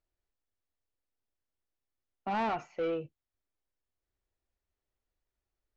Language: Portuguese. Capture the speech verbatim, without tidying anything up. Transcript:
Ah, sei.